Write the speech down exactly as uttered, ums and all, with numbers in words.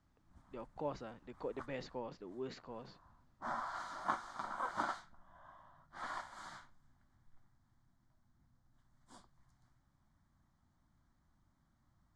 your course, uh, the co the best course, the worst course.